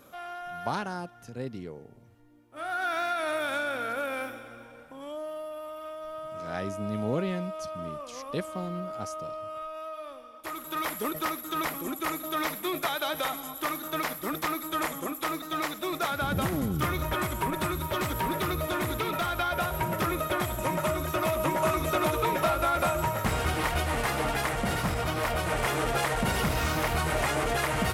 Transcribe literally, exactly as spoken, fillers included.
Barat Radio. Reisen im Orient mit Stefan Aster.